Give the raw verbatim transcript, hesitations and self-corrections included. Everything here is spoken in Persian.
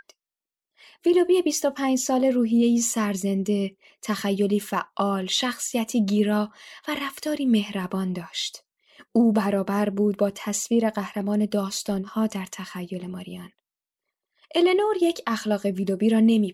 ویلوبی بیست و پنج ساله روحیه‌ای سرزنده، تخیلی فعال، شخصیتی گیرا و رفتاری مهربان داشت. او برابر بود با تصویر قهرمان داستانها در تخیل ماریان. النور یک اخلاق ویلوبی را نمی